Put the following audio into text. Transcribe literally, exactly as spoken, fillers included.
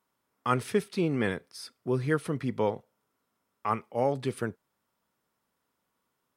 On fifteen minutes, we'll hear from people on all different